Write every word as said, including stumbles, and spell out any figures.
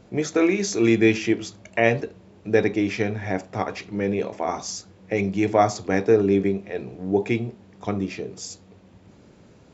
Mister Lee's leadership and dedication have touched many of us and give us better living and working conditions.